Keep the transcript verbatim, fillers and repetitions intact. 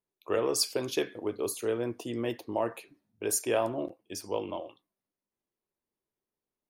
Grella's friendship with Australian teammate Mark Bresciano is well known.